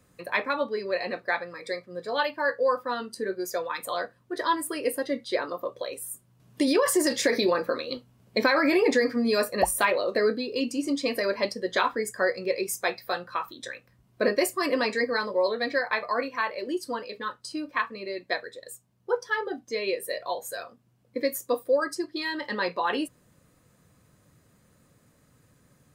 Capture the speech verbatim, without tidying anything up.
I probably would end up grabbing my drink from the Gelati cart or from Tutto Gusto Wine Cellar, which honestly is such a gem of a place. The U S is a tricky one for me. If I were getting a drink from the U S in a silo, there would be a decent chance I would head to the Joffrey's cart and get a Spiked Fun coffee drink. But at this point in my Drink Around the World adventure, I've already had at least one, if not two, caffeinated beverages. What time of day is it also? If it's before two p m and my body's